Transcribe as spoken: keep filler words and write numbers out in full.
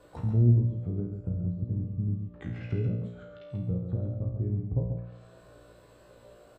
Modus versetzt, dann hast du nämlich nicht gestört und dazu einfach den Pop.